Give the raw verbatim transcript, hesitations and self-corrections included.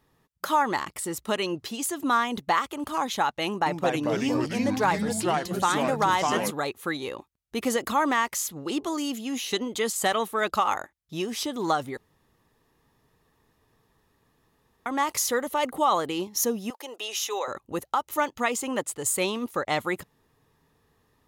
CarMax is putting peace of mind back in car shopping by putting by you in the driver's seat to find a ride that's right for you. Because at CarMax, we believe you shouldn't just settle for a car. You should love your CarMax certified quality so you can be sure with upfront pricing that's the same for every